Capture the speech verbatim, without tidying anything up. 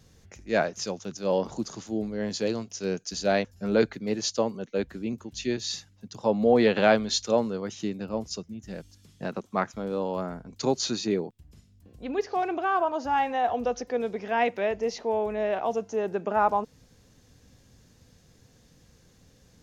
Ja, het is altijd wel een goed gevoel om weer in Zeeland uh, te zijn. Een leuke middenstand met leuke winkeltjes. En toch al mooie ruime stranden wat je in de Randstad niet hebt. Ja, dat maakt mij wel uh, een trotse Zeeuw. Je moet gewoon een Brabander zijn uh, om dat te kunnen begrijpen. Het is gewoon uh, altijd uh, de Brabant.